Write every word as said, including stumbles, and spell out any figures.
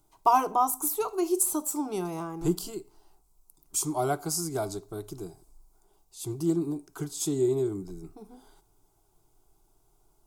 Baskısı yok ve hiç satılmıyor yani. Peki şimdi alakasız gelecek belki de. Şimdi diyelim Kırçiçeği Yayın Evi mi dedin? Hı hı.